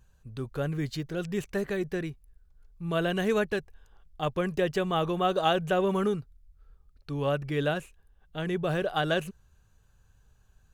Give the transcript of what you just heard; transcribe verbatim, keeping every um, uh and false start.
दुकान विचित्रच दिसतंय काहीतरी. मला नाही वाटत आपण त्याच्या मागोमाग आत जावं म्हणून. तू आत गेलास आणि बाहेर आलाच